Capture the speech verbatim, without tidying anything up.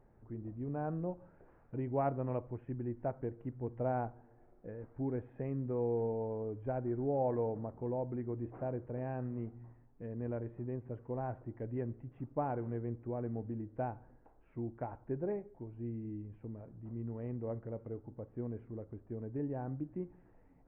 quindi di un anno, riguardano la possibilità per chi potrà, eh, pur essendo già di ruolo ma con l'obbligo di stare tre anni eh, nella residenza scolastica, di anticipare un'eventuale mobilità su cattedre, così insomma diminuendo anche la preoccupazione sulla questione degli ambiti,